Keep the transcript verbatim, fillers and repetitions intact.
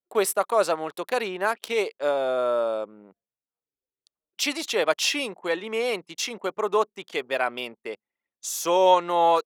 questa cosa molto carina che ehm, ci diceva cinque alimenti, cinque prodotti che veramente sono